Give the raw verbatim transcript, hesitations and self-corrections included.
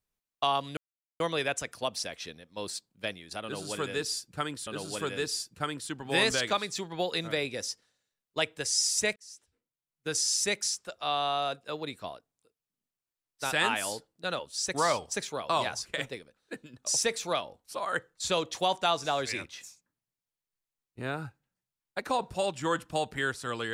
Um, normally that's like club section at most venues. I don't this know what it is. This is for this coming. This is for this coming Super Bowl. This in Vegas. coming Super Bowl in All Vegas, right. like the sixth, the sixth. Uh, what do you call it? Not Sense? aisle. No, no, six row. Six row. Oh, yes, okay. Think of it. no. Six row. Sorry. So twelve thousand dollars each. Yeah, I called Paul George Paul Pierce earlier.